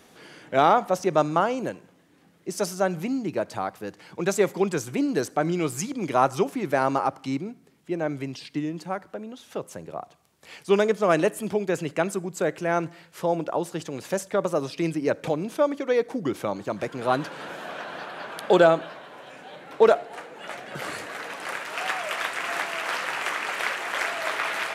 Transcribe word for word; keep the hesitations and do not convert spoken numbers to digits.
Ja, was die aber meinen, ist, dass es ein windiger Tag wird und dass sie aufgrund des Windes bei minus sieben Grad so viel Wärme abgeben, wie an einem windstillen Tag bei minus vierzehn Grad. So, und dann gibt es noch einen letzten Punkt, der ist nicht ganz so gut zu erklären, Form und Ausrichtung des Festkörpers, also stehen sie eher tonnenförmig oder eher kugelförmig am Beckenrand? Oder, oder...